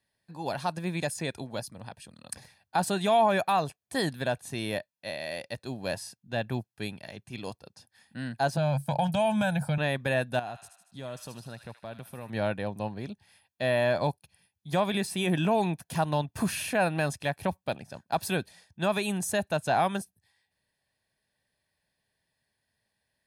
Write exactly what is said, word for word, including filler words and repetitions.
går. Hade vi velat se ett O S med de här personerna då? Alltså jag har ju alltid velat se eh, ett O S där doping är tillåtet. Mm. Alltså för om de människorna är beredda att göra så med sina kroppar, då får de göra det om de vill. Eh, och jag vill ju se hur långt kan någon pusha den mänskliga kroppen liksom. Absolut. Nu har vi insett att så här, ja men